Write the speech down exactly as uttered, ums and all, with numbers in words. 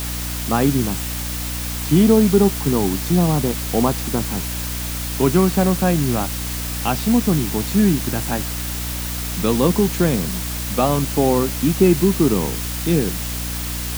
参ります。黄色いブロックの内側でお待ちください。ご乗車の際には足元にご注意ください。The local train bound for Ikebukuro is